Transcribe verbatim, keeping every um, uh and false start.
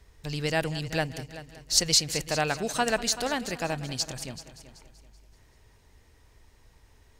Al liberar un implante, se desinfectará la aguja de la pistola entre cada administración.